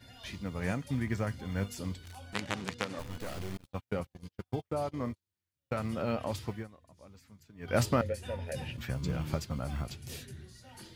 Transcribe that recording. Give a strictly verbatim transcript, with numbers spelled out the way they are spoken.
verschiedene Varianten, wie gesagt, im Netz und man kann sich dann auch mit der Arduino-Software auf diesen Chip hochladen und dann äh, ausprobieren, ob alles funktioniert. Erstmal am besten einen heimischen Fernseher, falls man einen hat.